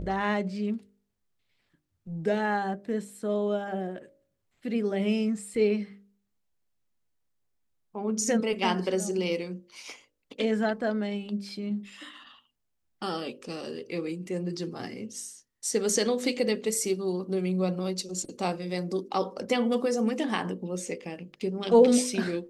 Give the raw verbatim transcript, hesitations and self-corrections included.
idade, da pessoa freelancer. Ou o desempregado brasileiro. Exatamente. Ai, cara, eu entendo demais. Se você não fica depressivo domingo à noite, você tá vivendo. al- Tem alguma coisa muito errada com você, cara, porque não é Ou, possível.